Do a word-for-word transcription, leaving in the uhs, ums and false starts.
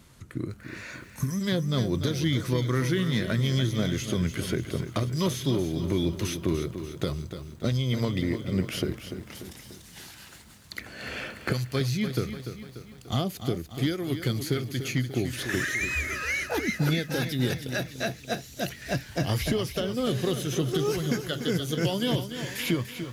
Кроме одного, даже их воображение, они не знали, что написать там. Одно слово было пустое там. Они не могли написать. Композитор, автор первого концерта Чайковского. Нет ответа. А все остальное, просто чтобы ты понял, как это заполнялось, все.